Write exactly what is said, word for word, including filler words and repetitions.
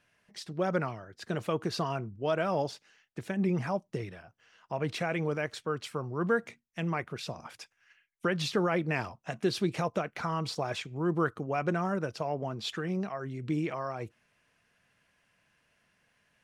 Next webinar, it's going to focus on what else? Defending health data. I'll be chatting with experts from Rubrik and Microsoft. Register right now at thisweekhealth.com slash Rubrik webinar. That's all one string, R U B R I K.